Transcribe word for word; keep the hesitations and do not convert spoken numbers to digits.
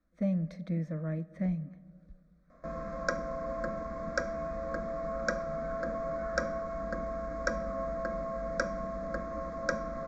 thing to do the right thing.